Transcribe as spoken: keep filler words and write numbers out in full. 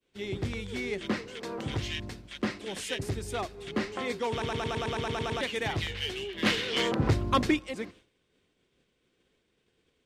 Yeah, yeah, yeah. We'll sex this up. Here go, like, like, like, like, like, like, like, check it out. I'm beating.